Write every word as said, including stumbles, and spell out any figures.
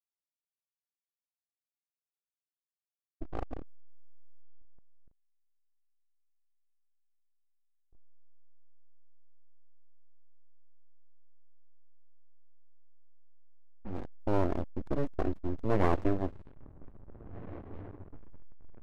Interessante, muito legal, viu?